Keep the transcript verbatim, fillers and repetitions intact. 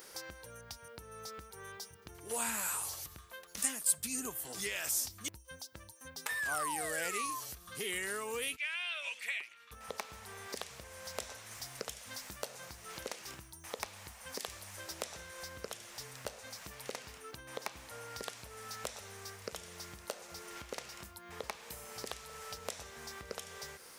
Wow, that's beautiful. Yes. Are you ready? Here we go. Okay.